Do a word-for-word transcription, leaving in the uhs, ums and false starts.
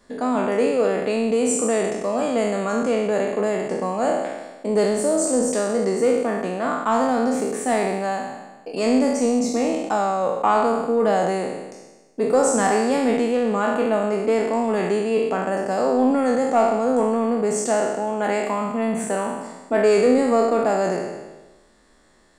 Already ஒரு ten days கூட எடுத்துக்கோங்க, இல்லை இந்த மந்த் எண்ட் வரை கூட எடுத்துக்கோங்க. இந்த ரிசோர்ஸ் லிஸ்ட்டை வந்து டிசைட் பண்ணிட்டீங்கன்னா அதில் வந்து ஃபிக்ஸ் ஆகிடுங்க. எந்த சேஞ்சுமே ஆகக்கூடாது. பிகாஸ் நிறைய மெட்டீரியல் மார்க்கெட்டில் வந்துக்கிட்டே இருக்கும். உங்களை டிவியேட் பண்ணுறதுக்காக ஒன்று ஒன்று பார்க்கும்போது ஒன்று ஒன்று பெஸ்ட்டாக இருக்கும், நிறைய கான்ஃபிடென்ஸ் தரும். பட் எதுவுமே ஒர்க் அவுட் ஆகாது.